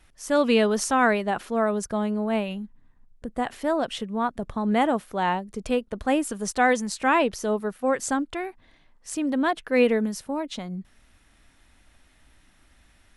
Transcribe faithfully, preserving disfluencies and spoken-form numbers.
Sylvia was sorry that Flora was going away, but that Philip should want the Palmetto flag to take the place of the Stars and Stripes over Fort Sumter seemed a much greater misfortune.